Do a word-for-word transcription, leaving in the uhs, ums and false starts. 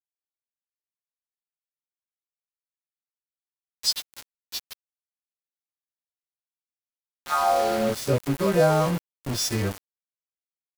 So if we go down, we'll see if